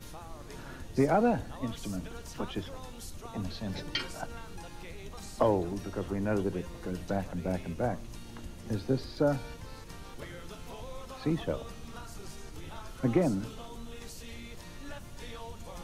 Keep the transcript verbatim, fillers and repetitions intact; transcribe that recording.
The other instrument, which is, in a sense, old, because we know that it goes back and back and back, is this uh, seashell. Again,